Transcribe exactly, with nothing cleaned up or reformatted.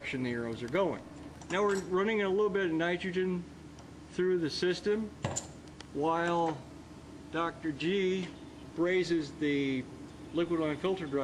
direction the arrows are going. Now we're running a little bit of nitrogen through the system while Doctor G braises the liquid line filter drive